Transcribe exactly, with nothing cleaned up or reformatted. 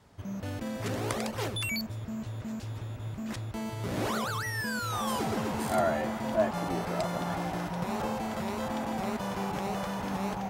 Alright, that could be a problem.